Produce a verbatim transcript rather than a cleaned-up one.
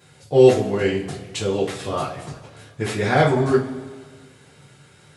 all the way till five. If you have a